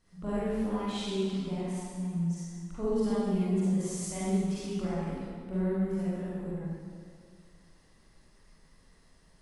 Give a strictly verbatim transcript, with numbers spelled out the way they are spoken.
Butterfly-shaped gas flames posed on the ends of the suspended T-bracket burn with ever quiver.